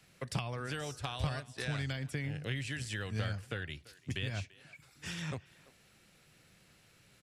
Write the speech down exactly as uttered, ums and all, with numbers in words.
Tolerance. Zero tolerance. Yeah. twenty nineteen. Well, here's your zero dark yeah. thirty, bitch. Yeah.